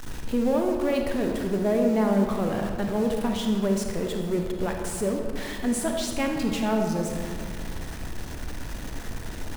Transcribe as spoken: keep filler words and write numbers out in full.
He wore a grey coat with a very narrow collar, an old-fashioned waistcoat of ribbed black silk, and such scanty trousers as